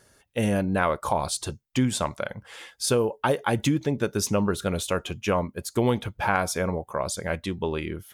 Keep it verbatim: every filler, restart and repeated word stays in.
and now it costs to do something. So I, I do think that this number is going to start to jump. It's going to pass Animal Crossing, I do believe.